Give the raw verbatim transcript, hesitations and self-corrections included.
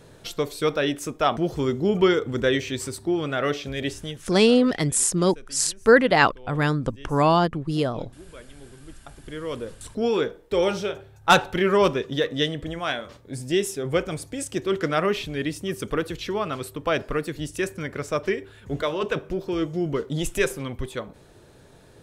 что все таится там. Пухлые губы, выдающиеся скулы, нарощенные ресницы. Flame and smoke spurted out around the broad wheel. Они могут быть от природы. Скулы тоже от природы. Я, я не понимаю. Здесь, в этом списке, только нарощенные ресницы. Против чего она выступает? Против естественной красоты? У кого-то пухлые губы. Естественным путем.